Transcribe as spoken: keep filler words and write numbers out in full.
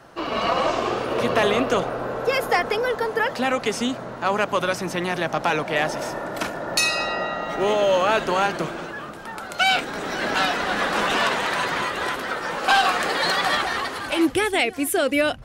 ¡Qué talento! Ya está, ¿tengo el control? Claro que sí. Ahora podrás enseñarle a papá lo que haces. ¡Oh, alto, alto! En cada episodio